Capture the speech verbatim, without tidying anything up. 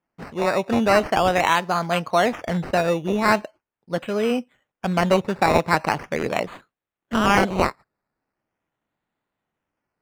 we're opening doors to Elevate Ag's online course, and so we have literally a Monday through Friday podcast for you guys. Um, yeah.